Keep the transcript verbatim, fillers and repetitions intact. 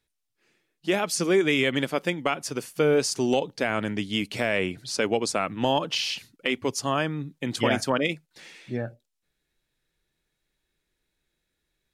Yeah, absolutely. I mean, if I think back to the first lockdown in the U K, so what was that, March, April time in twenty twenty? Yeah. yeah.